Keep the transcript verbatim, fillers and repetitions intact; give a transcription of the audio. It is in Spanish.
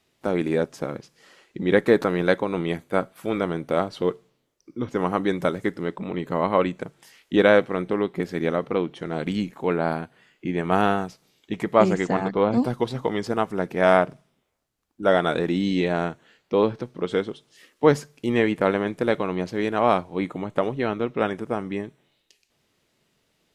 estabilidad, ¿sabes? Y mira que también la economía está fundamentada sobre los temas ambientales que tú me comunicabas ahorita, y era de pronto lo que sería la producción agrícola y demás. ¿Y qué pasa? Que cuando todas Exacto. estas cosas comienzan a flaquear, la ganadería, todos estos procesos, pues inevitablemente la economía se viene abajo, y como estamos llevando el planeta también